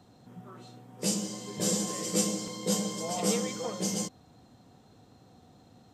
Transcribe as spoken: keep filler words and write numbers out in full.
person.